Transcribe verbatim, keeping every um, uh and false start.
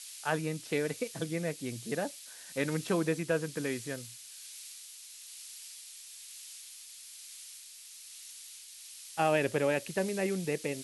alguien chévere, alguien a quien quieras, en un show de citas en televisión. A ver, pero aquí también hay un depende.